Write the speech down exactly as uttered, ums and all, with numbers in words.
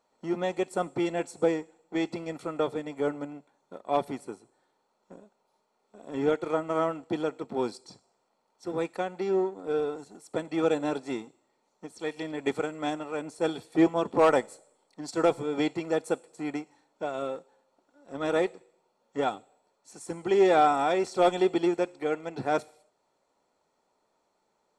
You may get some peanuts by waiting in front of any government offices. You have to run around pillar to post. So why can't you uh, spend your energy slightly in a different manner and sell few more products instead of waiting that subsidy? Uh, am I right? Yeah. So simply, uh, I strongly believe that government has